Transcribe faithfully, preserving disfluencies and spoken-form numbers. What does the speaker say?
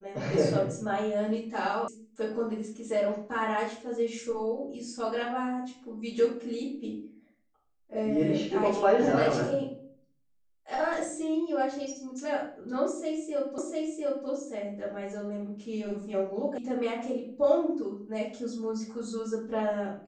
né? O pessoal desmaiando e tal. Foi quando eles quiseram parar de fazer show e só gravar, tipo, videoclipe. E eles É, que aí, tipo, na popularizaram, verdade, né? quem. Ah, sim, eu achei isso muito legal. Não sei se eu tô, não sei se eu tô certa, mas eu lembro que eu vi em algum lugar. E também aquele ponto, né, que os músicos usam para